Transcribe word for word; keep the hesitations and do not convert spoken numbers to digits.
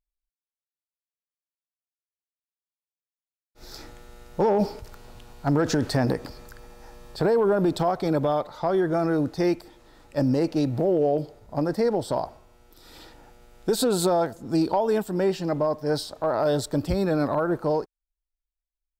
Hello, I'm Richard Tendick. Today we're going to be talking about how you're going to take and make a bowl on the table saw. This is uh, the all the information about this are, is contained in an article